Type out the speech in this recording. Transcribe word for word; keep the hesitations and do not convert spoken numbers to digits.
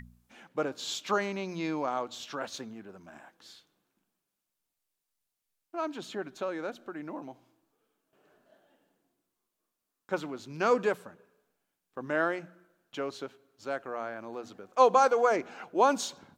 but it's straining you out, stressing you to the max. I'm just here to tell you that's pretty normal. Because it was no different for Mary, Joseph, Zechariah, and Elizabeth. Oh, by the way, once